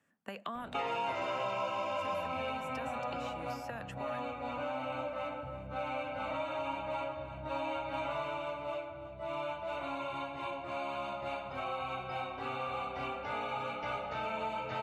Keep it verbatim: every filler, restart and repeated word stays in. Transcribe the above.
They aren't since the police doesn't issue search warrants.